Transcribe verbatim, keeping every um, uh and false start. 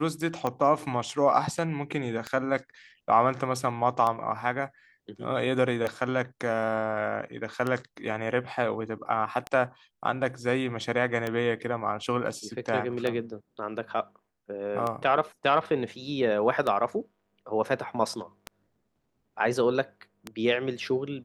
الفلوس دي تحطها في مشروع احسن، ممكن يدخلك لو عملت مثلا مطعم او حاجة، آه، يقدر يدخلك آه، يدخلك يعني ربح، وتبقى حتى عندك زي مشاريع جانبية كده مع الشغل دي الأساسي فكرة بتاعك، جميلة فاهم؟ جدا، عندك حق. آه، اه. تعرف تعرف ان في واحد اعرفه، هو فاتح مصنع. عايز اقول لك بيعمل شغل